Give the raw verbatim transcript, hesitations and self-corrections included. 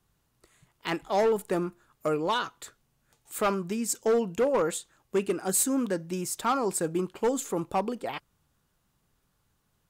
and all of them are locked. From these old doors, we can assume that these tunnels have been closed from public access.